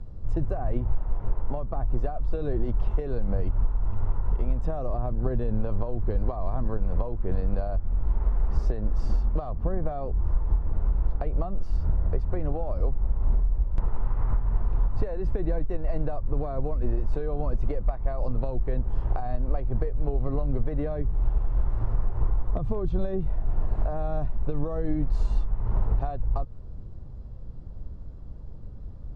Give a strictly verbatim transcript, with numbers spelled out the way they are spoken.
Today, my back is absolutely killing me. You can tell that I haven't ridden the Vulcan, well, I haven't ridden the Vulcan in uh, since, well, probably about eight months. It's been a while. So yeah, this video didn't end up the way I wanted it to. I wanted to get back out on the Vulcan and make a bit more of a longer video. Unfortunately, uh, the roads had